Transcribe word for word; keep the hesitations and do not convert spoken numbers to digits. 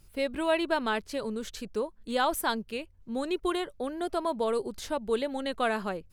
ফেব্রুয়ারি বা মার্চে অনুষ্ঠিত ইয়াওসাংকে মণিপুরের অন্যতম বড় উৎসব বলে মনে করা হয়।